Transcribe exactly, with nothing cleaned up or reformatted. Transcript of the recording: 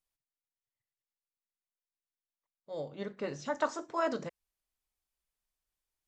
어, 이렇게 살짝 스포해도 돼?